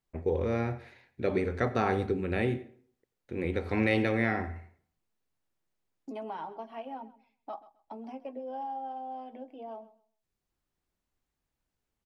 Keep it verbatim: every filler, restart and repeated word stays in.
của đặc biệt là cấp ba như tụi mình ấy, tôi nghĩ là không nên đâu nha. Nhưng mà ông có thấy không? Ờ, ông thấy cái đứa đứa kia không?